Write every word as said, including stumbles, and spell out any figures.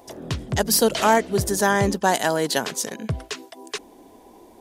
Episode art was designed by L A Johnson.